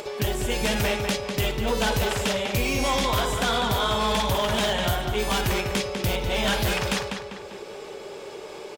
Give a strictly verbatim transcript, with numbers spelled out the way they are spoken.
Sígueme, desnúdate, seguimos hasta abajo. Actívate, mete a ti.